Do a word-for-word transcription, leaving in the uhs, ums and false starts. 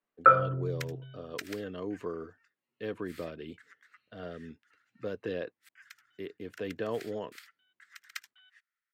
God will uh, win over everybody, um, but that if they don't want